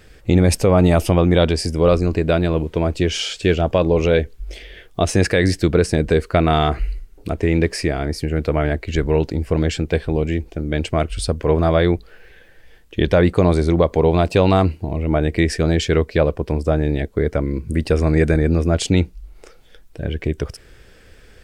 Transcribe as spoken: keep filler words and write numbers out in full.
investovanie. Ja som veľmi rád, že si zdôraznil tie dane, lebo to ma tiež, tiež napadlo, že vlastne dneska existujú presne é té efka na, na tie indexy a myslím, že my to máme nejaký, že World Information Technology, ten benchmark, čo sa porovnávajú. Čiže tá výkonnosť je zhruba porovnateľná, môže mať niekedy silnejšie roky, ale potom zdanenie ako je tam víťaz len jeden jednoznačný. Takže keď to chce.